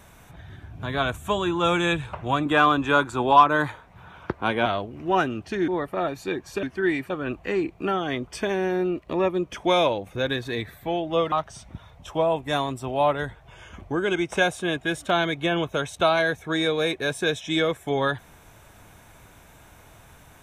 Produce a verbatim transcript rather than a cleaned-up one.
I got it fully loaded, one gallon jugs of water. I got one, two, four, five, six, seven, three, seven, eight, nine, ten, eleven, twelve. That is a full load box, twelve gallons of water. We're going to be testing it this time again with our Steyr three oh eight S S G oh four.